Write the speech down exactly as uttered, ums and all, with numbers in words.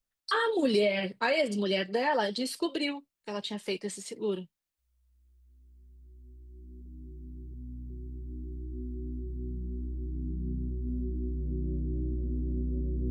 A mulher, a ex-mulher dela, descobriu que ela tinha feito esse seguro.